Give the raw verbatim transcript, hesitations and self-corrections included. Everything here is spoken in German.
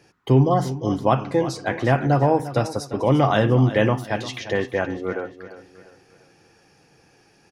Thomas und Watkins erklärten darauf, dass das begonnene Album dennoch fertiggestellt werden würde.